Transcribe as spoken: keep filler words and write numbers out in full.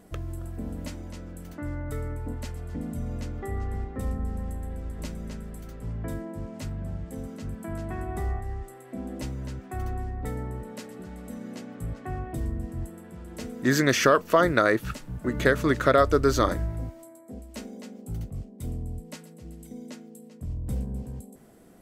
Using a sharp, fine knife, we carefully cut out the design.